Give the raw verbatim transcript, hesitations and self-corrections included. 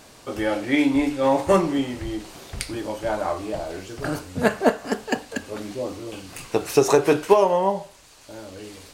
Parce qu'un génie, quand on lui voulait construire un arbière, je sais pas. Ça serait peut-être pas, maman. Ah oui.